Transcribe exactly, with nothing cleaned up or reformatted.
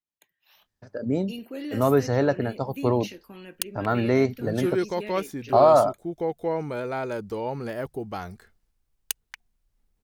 تأمين In ان quella هو بيسهل لك انك stagione تاخد قروض. vince con le prime تمام ليه؟ vendite لان انت Celui qui a les si giochi. doit اه se couper comme là le dom le Ecobank.